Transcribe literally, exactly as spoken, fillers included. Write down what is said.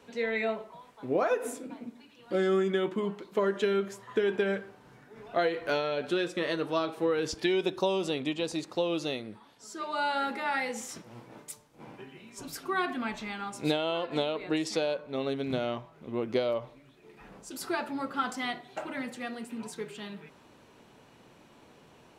Material. What? I only know poop fart jokes. Dirt, dirt. Alright, uh, Juliet's gonna end the vlog for us. Do the closing. Do Jesse's closing. So, uh, guys, subscribe to my channel. Subscribe no, no, reset. Channel. Don't even know. We'll go. Subscribe for more content. Twitter, Instagram, links in the description.